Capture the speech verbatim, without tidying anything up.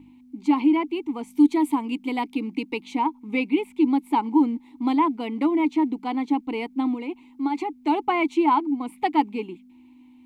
जाहिरातीत वस्तूच्या सांगितलेल्या किमतीपेक्षा वेगळीच किंमत सांगून मला गंडवण्याच्या दुकानाच्या प्रयत्नामुळे माझ्या तळपायाची आग मस्तकात गेली.